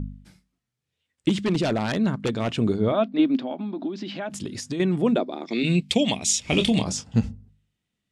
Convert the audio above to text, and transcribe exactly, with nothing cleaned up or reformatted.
Ich bin nicht allein, habt ihr gerade schon gehört. Neben Torben begrüße ich herzlichst den wunderbaren Thomas. Hallo Thomas.